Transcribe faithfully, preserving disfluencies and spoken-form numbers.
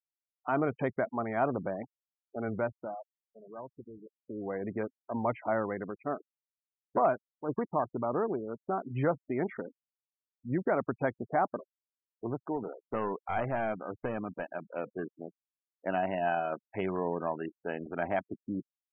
I'm going to take that money out of the bank and invest that in a relatively risk-free way to get a much higher rate of return. But like we talked about earlier, it's not just the interest. You've got to protect the capital. Well, let's go over that. So I have, or say I'm a, a, a business and I have payroll and all these things, and I have to keep